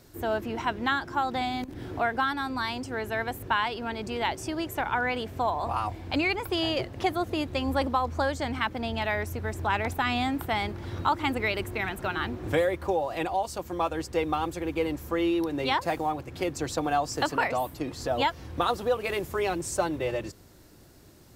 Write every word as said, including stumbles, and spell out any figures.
So if you have not called in or gone online to reserve a spot, you want to do that. Two weeks are already full. Wow. And you're going to see, kids will see things like bulbplosion happening at our Super Splatter Science and all kinds of great experiments going on. Very cool. And also for Mother's Day, moms are going to get in free when they yep. tag along with the kids or someone else that's an adult too. So yep. moms will be able to get in free on Sunday. That is